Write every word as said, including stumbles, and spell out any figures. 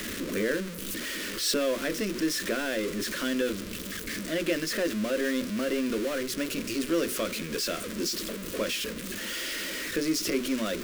where. So I think this guy is kind of, and again, this guy's muttering, muddying the water. He's making, he's really fucking this up, this question. Because he's taking, like,